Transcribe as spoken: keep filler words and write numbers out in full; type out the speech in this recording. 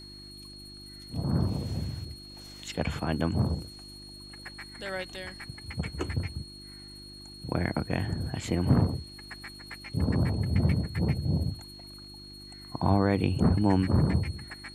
Just gotta find them. They're right there. Where? Okay, I see them. Already, come on.